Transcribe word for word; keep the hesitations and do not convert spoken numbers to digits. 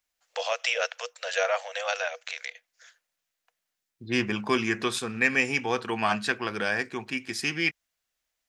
बहुत ही अद्भुत नजारा होने वाला है आपके लिए। जी बिल्कुल, ये तो सुनने में ही बहुत रोमांचक लग रहा है, क्योंकि किसी भी